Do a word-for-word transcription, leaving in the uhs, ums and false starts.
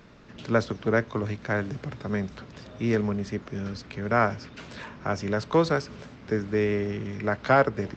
la estructura ecológica del departamento y del municipio de Dos Quebradas. Así las cosas, desde la C A R D